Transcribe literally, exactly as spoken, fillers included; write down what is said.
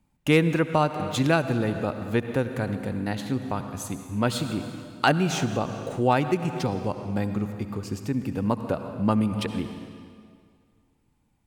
ꯀꯦꯟꯗ꯭ꯔꯄꯥꯗ ꯖꯤꯂꯥꯗ ꯂꯩꯕ Bhitarkanika national park ꯑꯁꯤ ꯃꯁꯤꯒꯤ ꯑꯅꯤꯁꯨꯕ ꯈ꯭ꯋꯥꯏꯗꯒꯤ ꯆꯥꯎꯕ ꯃꯦꯡꯒ꯭ꯔꯣꯚ ꯏꯀꯣꯁꯤꯁꯇꯦꯝꯒꯤꯗꯃꯛꯇ ꯃꯃꯤꯡ ꯆꯠꯂꯤ꯫